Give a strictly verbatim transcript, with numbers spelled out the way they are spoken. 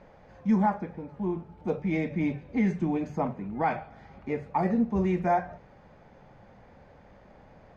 you have to conclude the P A P is doing something right. If I didn't believe that,